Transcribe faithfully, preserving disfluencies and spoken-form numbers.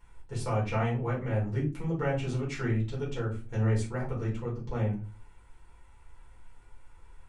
They saw a giant white man leap from the branches of a tree to the turf and race rapidly toward the plane.